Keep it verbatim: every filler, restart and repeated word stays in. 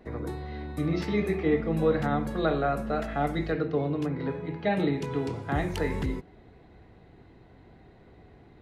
initially ഇത് കേൾക്കുമ്പോൾ ഒരു ഹാർംഫുൾ അല്ലാത്ത ഹാബിറ്റായിട്ട് തോന്നുമെങ്കിലും it can lead to anxiety